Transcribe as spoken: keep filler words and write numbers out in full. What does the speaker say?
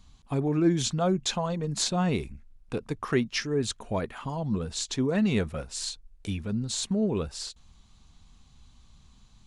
I will lose no time in saying that the creature is quite harmless to any of us, even the smallest.